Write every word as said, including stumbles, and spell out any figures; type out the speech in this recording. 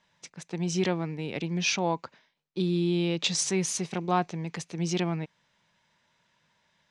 кастомизированный ремешок и часы с циферблатами кастомизированные.